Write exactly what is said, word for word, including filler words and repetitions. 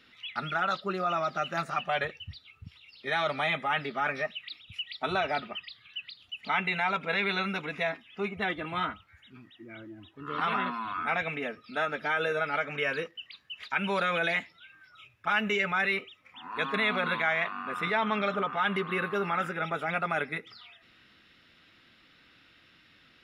அன்றாட கூலி வேலை பார்த்தா தான் சாப்பாடு. இதான் ஒரு மையம் பாண்டி பாருங்க, நல்லா காட்டுப்பா. பாண்டினால பிறவிலிருந்து இப்படித்தான் தூக்கி தான் வைக்கணுமா? ஆமாம், நடக்க முடியாது. இந்த அந்த கால் இதெல்லாம் நடக்க முடியாது. அன்பு உறவுகளே, பாண்டியை மாதிரி எத்தனையோ பேர் இருக்காங்க. இந்த செய்யாமங்கலத்தில் பாண்டி இப்படி இருக்குது, மனசுக்கு ரொம்ப சங்கடமாக இருக்குது.